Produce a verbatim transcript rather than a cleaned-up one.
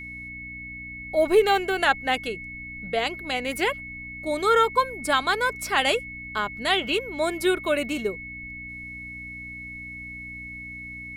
অভিনন্দন আপনাকে, bank manager কোনওরকম জামানত ছাড়াই আপনার ঋণ মঞ্জুর করে দিল।